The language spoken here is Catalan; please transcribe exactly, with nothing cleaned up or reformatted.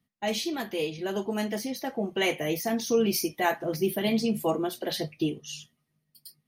Així mateix, la documentació està completa i s'han sol·licitat els diferents informes preceptius.